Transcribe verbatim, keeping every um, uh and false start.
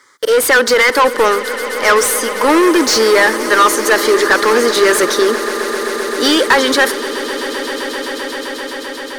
Esse é o Direto ao Ponto. É o segundo dia do nosso desafio de quatorze dias aqui. E a gente vai...